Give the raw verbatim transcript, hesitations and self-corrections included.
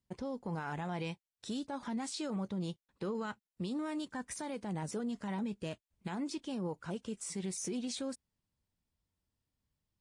瞳子が現れ、聞いた話をもとに、童話、民話に隠された謎に絡めて、難事件を解決する推理小説。